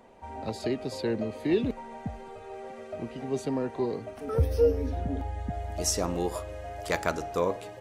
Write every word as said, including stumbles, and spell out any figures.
Aceita ser meu filho? O que, que você marcou? Esse amor que a cada toque